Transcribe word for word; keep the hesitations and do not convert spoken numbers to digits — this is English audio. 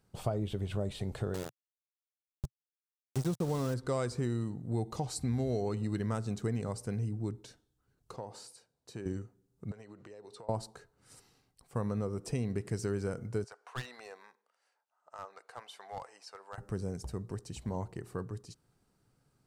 phase of his racing career. He's also one of those guys who will cost more, you would imagine, to Ineos than he would cost to, than he would be able to ask from another team, because there is a there's a premium um, that comes from what he sort of represents to a British market for a British.